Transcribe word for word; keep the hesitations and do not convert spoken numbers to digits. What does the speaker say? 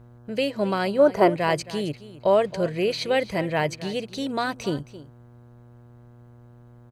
वे हुमायूँ धनराजगीर और धुर्रेश्वर धनराजगीर की माँ थीं।